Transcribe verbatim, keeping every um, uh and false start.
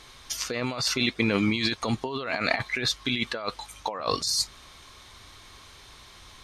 famous Filipino music composer and actress Pilita Corrales.